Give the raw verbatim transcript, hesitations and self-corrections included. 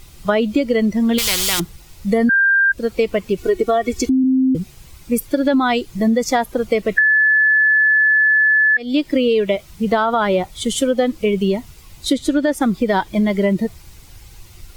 വൈദ്യഗ്രന്ഥങ്ങളിലെല്ലാം ദന്തശാസ്ത്രത്തെപ്പറ്റി പ്രതിപാദിച്ചിട്ടുണ്ടെങ്കിലും വിസ്തൃതമായി ദന്തശാസ്ത്രത്തെപ്പറ്റി ശല്യക്രിയയുടെ പിതാവായ ശുശ്രുതൻ എഴുതിയ ശുശ്രുത സംഹിത എന്ന ഗ്രന്ഥ